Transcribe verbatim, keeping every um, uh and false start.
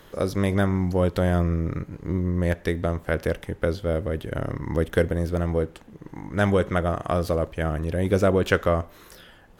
Az még nem volt olyan mértékben feltérképezve, vagy, vagy körbenézve nem volt, nem volt meg az alapja annyira. Igazából csak a